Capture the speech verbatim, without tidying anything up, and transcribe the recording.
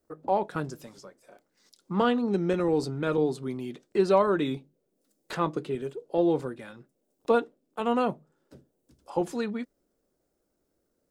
or all kinds of things like that. Mining the minerals and metals we need is already complicated all over again, but I don't know. Hopefully we